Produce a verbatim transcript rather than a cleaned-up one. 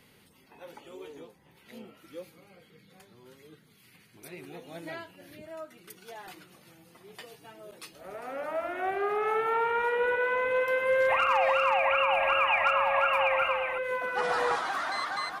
Yo, yo. Yo. Makanya ini kuan lah. Biro gitu dian. Biro kang.